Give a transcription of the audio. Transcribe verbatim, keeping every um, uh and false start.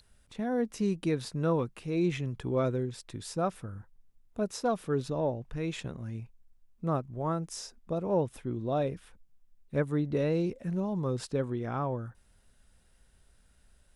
Charity gives no occasion to others to suffer, but suffers all patiently, not once, but all through life, every day and almost every hour.